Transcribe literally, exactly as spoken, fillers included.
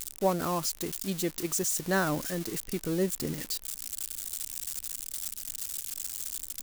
one asked if Egypt existed now and if people lived in it.